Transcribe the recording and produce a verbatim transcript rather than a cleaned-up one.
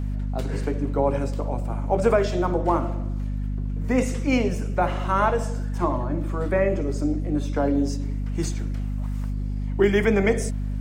uh, the perspective God has to offer. Observation number one. This is the hardest time for evangelism in Australia's history. We live in the midst